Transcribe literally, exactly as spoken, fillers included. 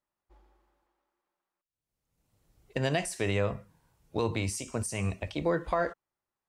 In the next video, we'll be sequencing a keyboard part